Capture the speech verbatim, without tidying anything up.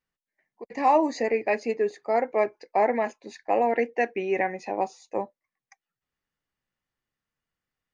Kuid Hauseriga sidus Garbot armastus kalorite piiramise vastu.